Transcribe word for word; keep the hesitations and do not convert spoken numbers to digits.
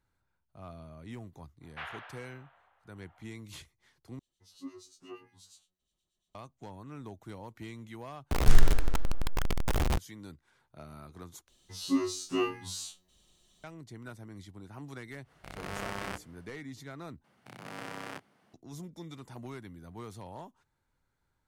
아, 이용권, 예, 호텔, 그 다음에 비행기, 동, 권을 놓고요. 비행기와 할 수 있는, 아, 그런 가장 재미난 삼행시 보내서 한 분에게 쏘아드리겠습니다. 내일 이 시간은 웃음꾼들은 다 모여야 됩니다. 모여서